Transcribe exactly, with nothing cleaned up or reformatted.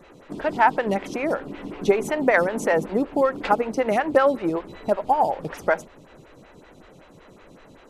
could happen next year. Jason Barron says Newport, Covington, and Bellevue have all expressed